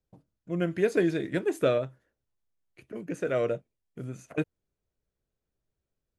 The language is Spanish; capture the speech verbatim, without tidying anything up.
Uno empieza y dice, ¿y dónde estaba? ¿Qué tengo que hacer ahora? Entonces,